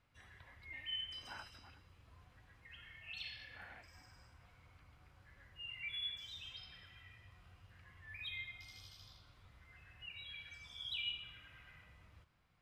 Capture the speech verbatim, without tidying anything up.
Last one. Alright.